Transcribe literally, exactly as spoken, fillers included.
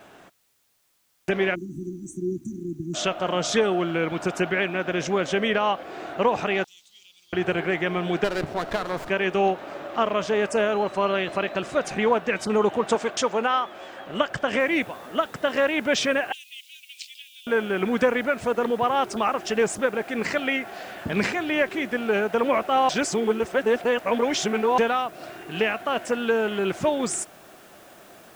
جميل الشاق الرجاء والمتتبعين من هذه الاجواء الجميله، روح رياضيه كبيره من وليد الركراكي من المدرب خوان كارلوس كاريدو. الرجاء يتاهل والفريق الفتح يودع، نتمنوا له كل التوفيق. شوف هنا لقطه غريبه، لقطه غريبه شناء المدربين في هذه المباراه، ما عرفتش عليه السبب، لكن نخلي نخلي اكيد هذا المعطى جسم ملف عمره وش منه اللي عطات الفوز.